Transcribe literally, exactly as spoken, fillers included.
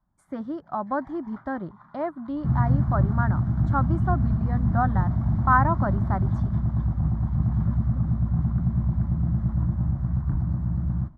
ସେହି ଅବଧି ଭିତରେ ଏଫ୍ ଡି ଆଇ ପରିମାଣ ଛବିଶ ବିଲିୟନ ଡଲାର ପାର କରିସାରିଛି।